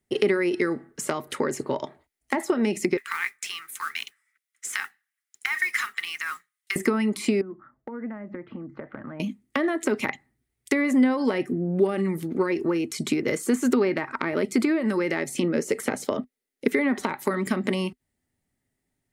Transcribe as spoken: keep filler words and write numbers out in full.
iterate yourself towards a goal. That's what makes a good product team for me. So every company, though, is going to organize their teams differently, and that's okay. There is no like one right way to do this. This is the way that I like to do it and the way that I've seen most successful. If you're in a platform company,